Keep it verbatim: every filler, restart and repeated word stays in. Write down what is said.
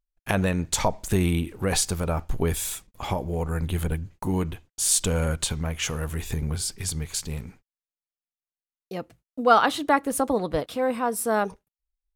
and then top the rest of it up with hot water and give it a good stir to make sure everything was is mixed in. Yep. Well, I should back this up a little bit. Carrie has uh,